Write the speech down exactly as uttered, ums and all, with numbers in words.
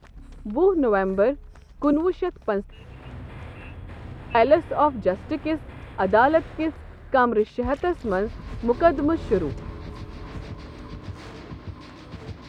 وُہ نومبر کُنوُہ شیتھ پانٛژتٲجی پیلس آف جسٹس کِس عدالت کِس کمرٕ شےٚ ہتھس منٛز مُقدمہٕ شروٗع۔